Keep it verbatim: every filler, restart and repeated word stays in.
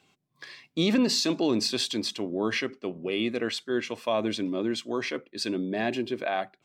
Even the simple insistence to worship the way that our spiritual fathers and mothers worshiped is an imaginative act